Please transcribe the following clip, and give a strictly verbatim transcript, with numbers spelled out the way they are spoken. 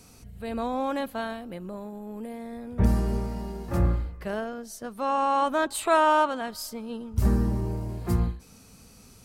Every morning find me moaning 'cause of all the trouble I've seen.